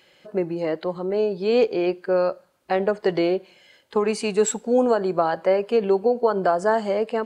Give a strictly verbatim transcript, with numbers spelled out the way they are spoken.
में भी है। तो हमें ये एक एंड ऑफ द डे थोड़ी सी जो सुकून वाली बात है कि लोगों को अंदाज़ा है कि हम